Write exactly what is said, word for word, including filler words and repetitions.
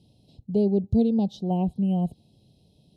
they would pretty much laugh me off.